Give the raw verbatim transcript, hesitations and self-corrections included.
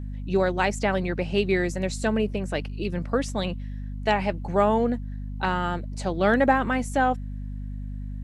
your lifestyle and your behaviors. And there's so many things, like even personally, that I have grown um, to learn about myself.